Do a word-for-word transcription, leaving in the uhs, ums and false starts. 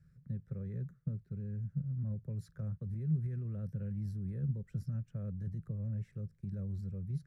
projekt, który Małopolska od wielu, wielu lat realizuje, bo przeznacza dedykowane środki dla uzdrowisk.